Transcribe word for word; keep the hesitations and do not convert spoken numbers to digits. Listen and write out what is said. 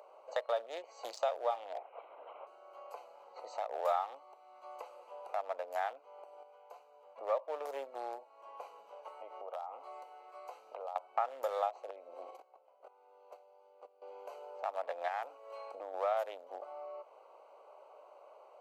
Cek lagi sisa uangnya. Sisa uang sama dengan dua puluh ribu dikurang delapan belas ribu sama dengan dua ribu.